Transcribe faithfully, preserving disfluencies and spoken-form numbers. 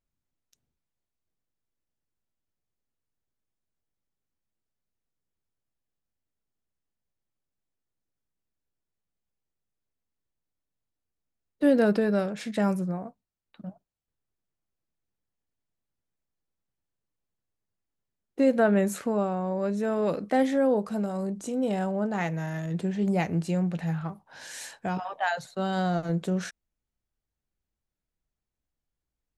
对的，对的，是这样子的。对的，没错，我就，但是我可能今年我奶奶就是眼睛不太好，然后打算